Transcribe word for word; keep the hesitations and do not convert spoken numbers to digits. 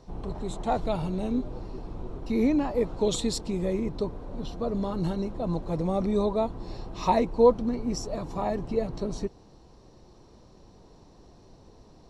प्रतिष्ठा का हनन की ही ना एक कोशिश की गई तो उस पर मानहानि का मुकदमा भी होगा। हाई कोर्ट में इस एफ आई आर की अथॉरिटी